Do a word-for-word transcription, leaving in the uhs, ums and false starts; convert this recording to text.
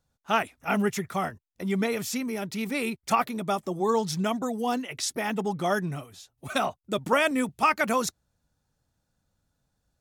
Hi, I'm Richard Karn, and you may have seen me on T V talking about the world's number one expandable garden hose. Well, the brand new Pocket Hose